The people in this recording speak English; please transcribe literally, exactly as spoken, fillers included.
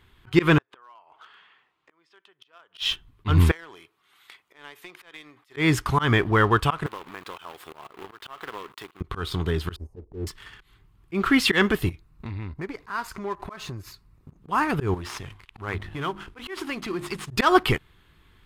given it their all. And we start to judge mm-hmm. unfairly. And I think that in today's climate where we're talking about mental health a lot, where we're talking about taking personal days versus sick days, increase your empathy. Mm-hmm. Maybe ask more questions. Why are they always sick? Right. You know, but here's the thing too, it's it's delicate.